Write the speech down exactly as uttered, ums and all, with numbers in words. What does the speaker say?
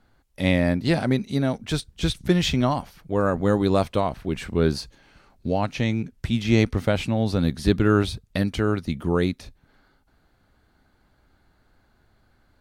And yeah, I mean, you know, just, just finishing off where where we left off, which was watching P G A professionals and exhibitors enter the great